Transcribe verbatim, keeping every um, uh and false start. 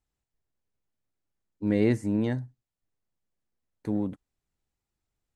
mesinha, tudo.